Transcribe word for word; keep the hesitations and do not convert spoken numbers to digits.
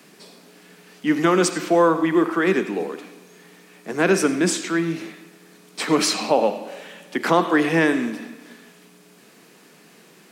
You've known us before we were created, Lord. And that is a mystery to us all to comprehend